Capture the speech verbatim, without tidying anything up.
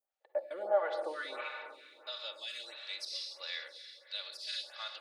I remember a story of a minor league baseball player that was kind of contemplating